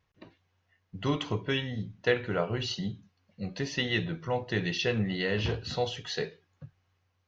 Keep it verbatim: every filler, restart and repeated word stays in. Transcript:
D'autres pays tels que la Russie ont essayé de planter des chênes-lièges sans succès.